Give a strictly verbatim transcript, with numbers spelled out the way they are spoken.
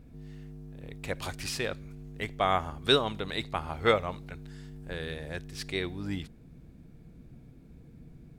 kan praktisere den. Ikke bare ved om den, ikke bare har hørt om den, at det sker ude i